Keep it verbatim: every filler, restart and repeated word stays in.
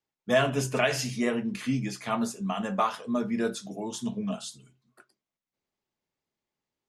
Während des Dreißigjährigen Krieges kam es in Mannebach immer wieder zu großen Hungersnöten.